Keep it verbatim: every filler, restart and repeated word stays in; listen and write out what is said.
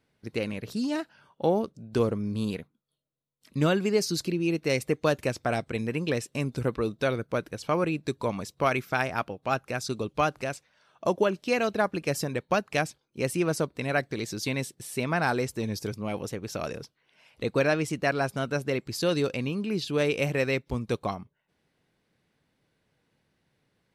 de energía o dormir. No olvides suscribirte a este podcast para aprender inglés en tu reproductor de podcast favorito como Spotify, Apple Podcasts, Google Podcasts o cualquier otra aplicación de podcast y así vas a obtener actualizaciones semanales de nuestros nuevos episodios. Recuerda visitar las notas del episodio en english way r d punto com.